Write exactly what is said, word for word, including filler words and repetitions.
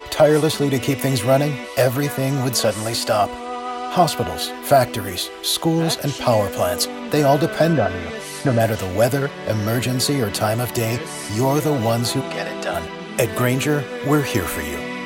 tirelessly to keep things running, everything would suddenly stop. Hospitals, factories, schools, and power plants, they all depend on you. No matter the weather, emergency, or time of day, you're the ones who get it done. At Grainger, we're here for you